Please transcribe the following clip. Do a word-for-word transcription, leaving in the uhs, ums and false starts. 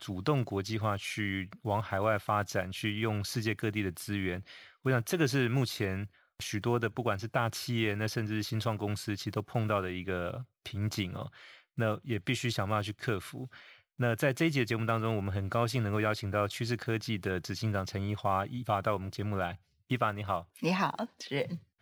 主动国际化，去往海外发展，去用世界各地的资源。我想这个是目前许多的不管是大企业，那甚至是新创公司，其实都碰到的一个瓶颈哦。那也必须想办法去克服。那在这一集的节目当中，我们很高兴能够邀请到趋势科技的执行长陈宜华，宜华到我们节目来。宜华你好。你好，主持人。